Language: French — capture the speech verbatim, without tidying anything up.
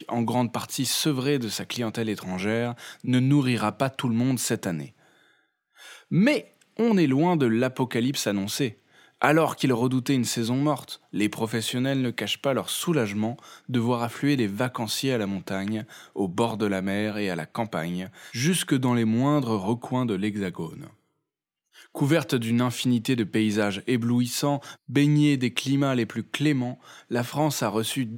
en grande partie sevré de sa clientèle étrangère, ne nourrira pas tout le monde cette année. Mais on est loin de l'apocalypse annoncé. Alors qu'ils redoutaient une saison morte, les professionnels ne cachent pas leur soulagement de voir affluer les vacanciers à la montagne, au bord de la mer et à la campagne, jusque dans les moindres recoins de l'Hexagone. Couverte d'une infinité de paysages éblouissants, baignée des climats les plus cléments, la France a reçu